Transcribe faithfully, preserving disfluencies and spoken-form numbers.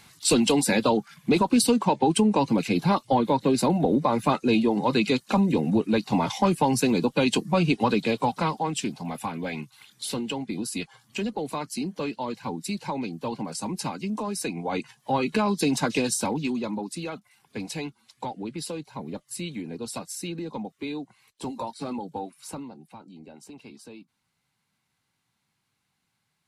信中寫道，美國必須確保中國同埋其他外國對手冇辦法利用我哋嘅金融活力同埋開放性嚟到繼續威脅我哋嘅國家安全同埋繁榮。信中表示，進一步發展對外投資透明度同埋審查應該成為外交政策嘅首要任務之一，並稱國會必須投入資源嚟到實施呢一個目標。中國商務部新聞發言人星期四